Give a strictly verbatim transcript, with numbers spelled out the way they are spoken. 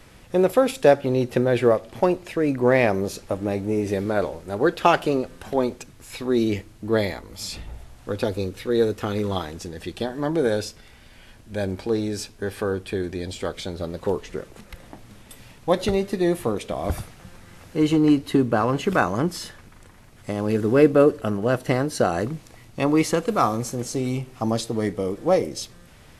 In the first step, you need to measure up zero point three grams of magnesium metal. Now we're talking zero point three grams. We're talking three of the tiny lines, and if you can't remember this, then please refer to the instructions on the cork strip. What you need to do first off is you need to balance your balance, and we have the weigh boat on the left hand side, and we set the balance and see how much the weigh boat weighs.